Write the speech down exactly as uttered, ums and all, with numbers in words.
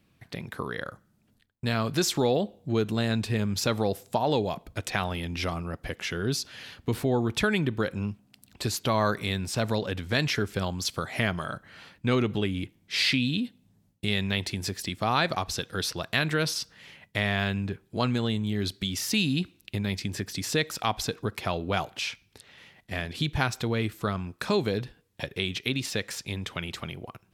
acting career. Now, this role would land him several follow-up Italian genre pictures before returning to Britain to star in several adventure films for Hammer, notably She in nineteen sixty-five opposite Ursula Andress, and One Million Years B C in nineteen sixty-six opposite Raquel Welch. And he passed away from COVID at age eighty-six in twenty twenty-one.